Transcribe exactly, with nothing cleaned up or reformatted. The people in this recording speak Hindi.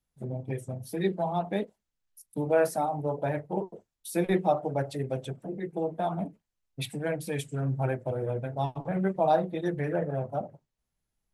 लोकेशन सिर्फ वहां पे सुबह शाम दोपहर को सिर्फ आपको बच्चे बच्चे क्योंकि कोटा में स्टूडेंट से स्टूडेंट भरे पड़े रहते हैं। वहाँ पे भी पढ़ाई के लिए भेजा गया था